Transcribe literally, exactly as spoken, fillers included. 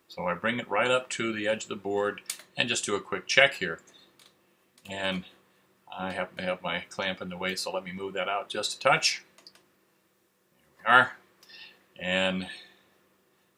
So I bring it right up to the edge of the board and just do a quick check here. And I happen to have my clamp in the way, so let me move that out just a touch. There we are. And